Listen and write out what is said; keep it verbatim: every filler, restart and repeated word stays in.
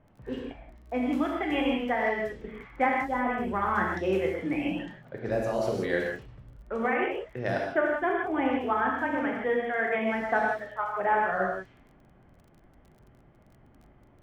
And he looks at me and he says, Stepdaddy Ron gave it to me. Okay, that's also weird. Right? Yeah. So at some point, while I'm talking to my sister, getting my stuff in the truck, whatever,